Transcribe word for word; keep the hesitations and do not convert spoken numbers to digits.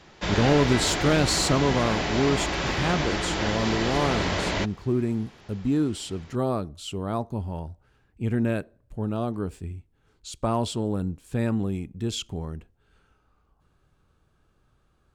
With all of this stress, some of our worst habits are on the rise, including abuse of drugs or alcohol, internet pornography, spousal and family discord.